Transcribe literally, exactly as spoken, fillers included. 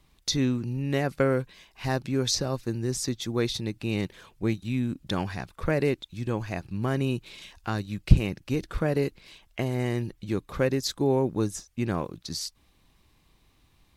to never have yourself in this situation again where you don't have credit, you don't have money, uh, you can't get credit, and your credit score was, you know, just